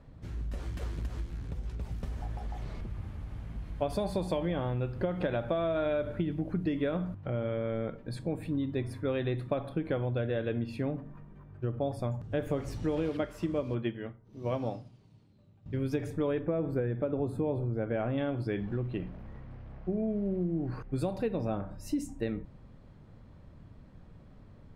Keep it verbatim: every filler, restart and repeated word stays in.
Pour l'instant on s'en sort bien, hein. Notre coque elle a pas pris beaucoup de dégâts. Euh, Est-ce qu'on finit d'explorer les trois trucs avant d'aller à la mission? Je pense. Hein. Il faut explorer au maximum au début, hein. Vraiment. Si vous explorez pas, vous n'avez pas de ressources, vous avez rien, vous allez le bloquer. Ouh, vous entrez dans un système.